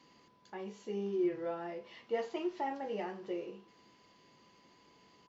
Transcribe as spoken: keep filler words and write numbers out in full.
I see right they're same family aren't they